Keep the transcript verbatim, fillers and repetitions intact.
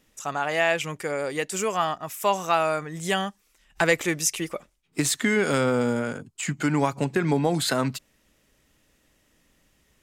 un mariage, donc il euh, y a toujours un, un fort euh, lien avec le biscuit, quoi. Est-ce que euh, tu peux nous raconter le moment où ça a un petit